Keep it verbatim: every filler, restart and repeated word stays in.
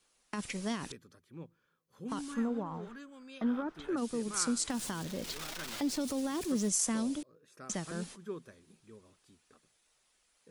After that, hot from the wall, and rubbed him over with some stuff out of it, and so the lad was as sound as ever.